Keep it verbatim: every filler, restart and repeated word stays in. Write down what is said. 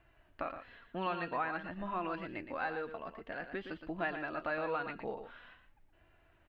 To, mulla on niinku aina se, että mä haluaisin niinku älyvalot itselle, että pystyisi puhelimella tai jollain niinku